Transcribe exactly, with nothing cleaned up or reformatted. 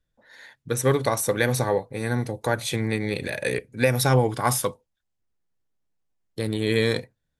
بس برضه بتعصب، لعبة صعبة يعني، أنا متوقعتش إن إن- لا، لعبة صعبة وبتعصب يعني.